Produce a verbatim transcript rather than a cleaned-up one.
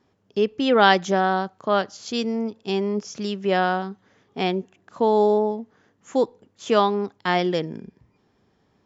A P Rajah Constance and Sylvia and Choe Fook Cheong Alan